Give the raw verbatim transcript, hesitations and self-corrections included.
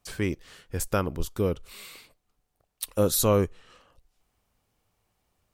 feet. His stand-up was good. Uh, so